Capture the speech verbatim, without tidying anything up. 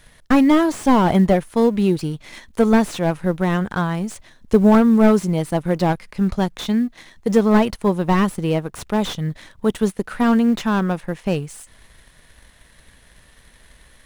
I now saw in their full beauty the lustre of her brown eyes, the warm rosiness of her dark complexion, the delightful vivacity of expression which was the crowning charm of her face.